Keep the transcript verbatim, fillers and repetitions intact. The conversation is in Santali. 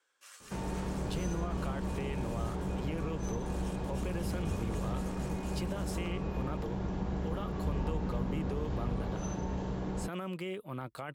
ᱡᱮ ᱱᱚᱣᱟ ᱠᱟᱨᱰ ᱛᱮ ᱱᱚᱣᱟ ᱤᱭᱟᱹ ᱨᱳᱜᱽ ᱫᱚ ᱚᱯᱟᱨᱮᱥᱚᱱ ᱦᱩᱭᱩᱜᱼᱟ, ᱪᱮᱫᱟᱜ ᱥᱮ ᱚᱱᱟ ᱫᱚ ᱚᱲᱟᱜ ᱠᱷᱚᱱ ᱫᱚ ᱠᱟᱹᱣᱰᱤ ᱫᱚ ᱵᱟᱝ ᱞᱟᱜᱟᱜᱼᱟ᱾ ᱥᱟᱱᱟᱢ ᱜᱮ ᱚᱱᱟ ᱠᱟᱨᱰ